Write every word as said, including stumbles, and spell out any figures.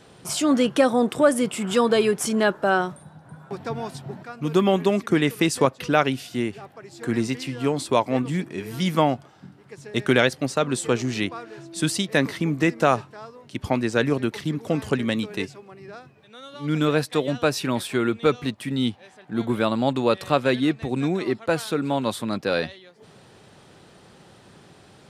Des quarante-trois étudiants d'Ayotzinapa. Nous demandons que les faits soient clarifiés, que les étudiants soient rendus vivants et que les responsables soient jugés. Ceci est un crime d'État qui prend des allures de crime contre l'humanité. Nous ne resterons pas silencieux, le peuple est uni. Le gouvernement doit travailler pour nous et pas seulement dans son intérêt.